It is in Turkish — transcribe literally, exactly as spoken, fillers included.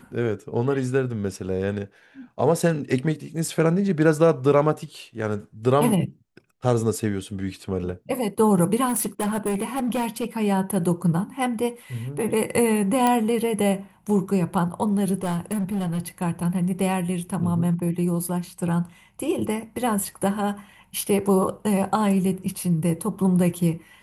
Evet, onları izlerdim mesela yani. Ama sen ekmek teknesi falan deyince biraz daha dramatik yani dram Evet. tarzında seviyorsun büyük ihtimalle. Evet, doğru. Birazcık daha böyle hem gerçek hayata dokunan hem de Hı hı. böyle e, değerlere de vurgu yapan, onları da ön plana çıkartan, hani değerleri Hı hı. tamamen böyle yozlaştıran değil de birazcık daha işte bu e, aile içinde, toplumdaki